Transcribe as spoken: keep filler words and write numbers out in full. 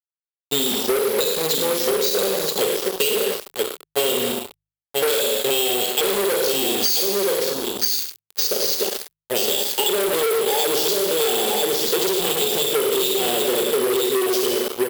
the work that comes from first, uh, it's quite for sure. Um, but, uh, I don't know what to use. I don't know what to use. Stuff, stuff. Right. I don't know. I was just, uh, I was just, I just wanted to think of, uh, the, the way it was going to